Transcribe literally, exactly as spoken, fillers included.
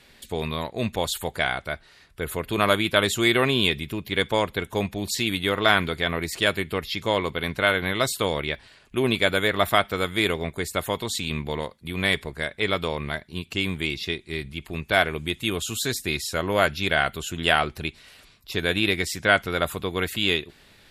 rispondono un po' sfocata. Per fortuna la vita ha le sue ironie, di tutti i reporter compulsivi di Orlando che hanno rischiato il torcicollo per entrare nella storia, l'unica ad averla fatta davvero con questa foto simbolo di un'epoca è la donna che invece eh, di puntare l'obiettivo su se stessa lo ha girato sugli altri. C'è da dire che si tratta della fotografia